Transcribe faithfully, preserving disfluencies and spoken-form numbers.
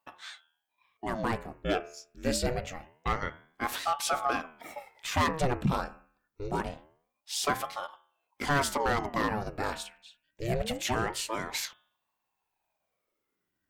Now, Michael. Yes. This imagery uh-huh. of heaps of men trapped in a pond, muddy, suffocating, cast around the bottom of the bastards. The image of giant slaves.